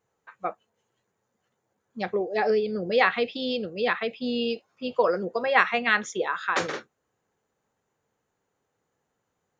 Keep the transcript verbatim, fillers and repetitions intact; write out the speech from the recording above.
แบบ อยากรู้ ย เออ หนูไม่อยากให้พี่ หนูไม่อยากให้พี่ พี่โกรธ แล้วหนูก็ไม่อยากให้งานเสียอะค่ะ หนู